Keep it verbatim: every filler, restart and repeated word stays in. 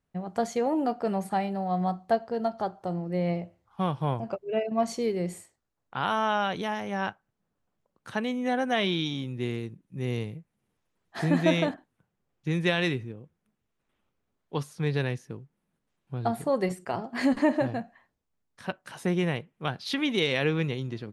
私、音楽の才能は全くなかったので、はあはなんか羨ましいです。あ。ああ、いやいや、金にならないんでね、全然、全然あれですよ。おすすめじゃないですよ。マジあ、で。そうですか？はい。か、稼げない。まあ、趣味でやる分にはいいんでしょう